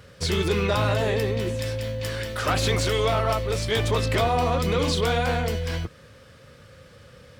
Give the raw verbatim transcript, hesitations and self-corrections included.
Through the night, crashing through our atmosphere towards God knows where.